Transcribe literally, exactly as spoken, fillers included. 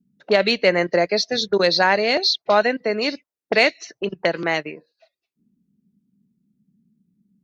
que habiten entre aquestes dues àrees poden tenir trets intermedis.